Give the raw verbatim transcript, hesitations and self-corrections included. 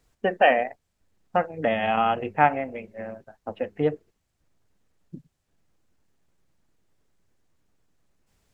chia sẻ chắc để ờ, thì khác anh mình ờ, trò chuyện tiếp.